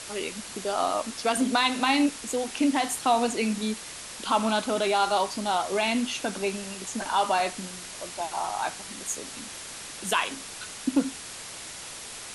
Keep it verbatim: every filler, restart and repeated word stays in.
irgendwie da, ich weiß nicht, mein, mein so Kindheitstraum ist irgendwie ein paar Monate oder Jahre auf so einer Ranch verbringen, ein bisschen arbeiten und da einfach ein bisschen sein.